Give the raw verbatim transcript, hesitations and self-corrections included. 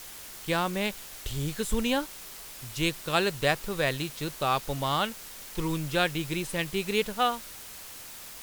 क्या में ठीक सुनेआ जे कल्ल डैत्थ वैली च तापमान त्रुंजा डिग्री सैंटीग्रेड हा?